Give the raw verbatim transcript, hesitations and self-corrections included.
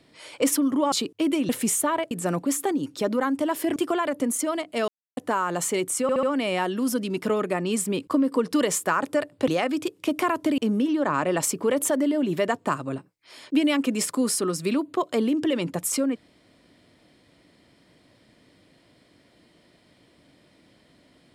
e sul ruolo ed il fissare utilizzano questa nicchia durante la particolare attenzione è alla selezione e all'uso di microorganismi come colture starter per lieviti che caratterizzano e migliorare la sicurezza delle olive da tavola. Viene anche discusso lo sviluppo e l'implementazione